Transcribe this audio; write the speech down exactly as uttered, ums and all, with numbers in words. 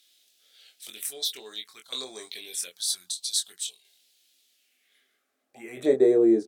For the full story, click on the link in this episode's description. The A J Daily is